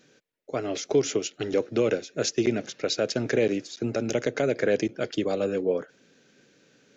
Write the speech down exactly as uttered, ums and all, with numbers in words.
Quan els cursos, en lloc d'hores, estiguin expressats en crèdits, s'entendrà que cada crèdit equival a deu hores.